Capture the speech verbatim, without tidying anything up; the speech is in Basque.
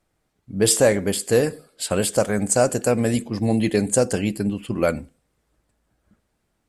Besteak beste, salestarrentzat eta medicus mundirentzat egiten duzu lan.